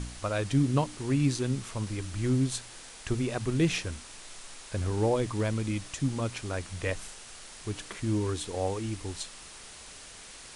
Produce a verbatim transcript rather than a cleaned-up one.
but I do not reason from the abuse to the abolition, an heroic remedy too much like death, which cures all evils.